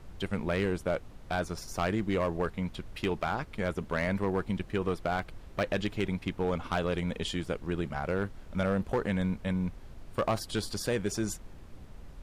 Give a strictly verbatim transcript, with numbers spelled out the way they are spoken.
different layers that as a society we are working to peel back. As a brand, we're working to peel those back by educating people and highlighting the issues that really matter and that are important, and, and for us just to say this is